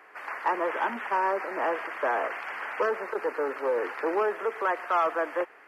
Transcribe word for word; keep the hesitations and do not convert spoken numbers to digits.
and as untied and as the stars. Well, just look at those words. The words look like Carl Van Vechten.